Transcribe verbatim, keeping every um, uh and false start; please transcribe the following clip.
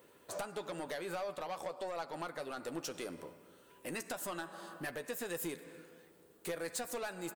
tanto como que habéis dado trabajo a toda la comarca durante mucho tiempo. En esta zona me apetece decir que rechazo la amnistía